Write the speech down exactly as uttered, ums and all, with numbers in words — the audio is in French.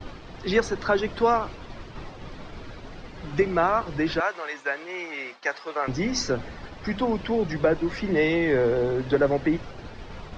Je veux dire, cette trajectoire démarre déjà dans les années quatre-vingt-dix, plutôt autour du bas Dauphiné, euh, de l'avant-pays